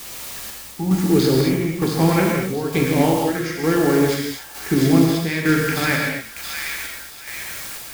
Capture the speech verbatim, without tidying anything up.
Booth was a leading proponent of working all British railways to one standard time.